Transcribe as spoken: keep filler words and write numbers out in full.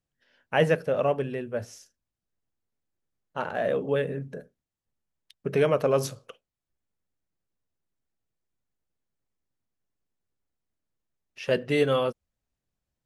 عايزك تقراه بالليل بس. ع- و- كنت جامعة الأزهر. شدينا.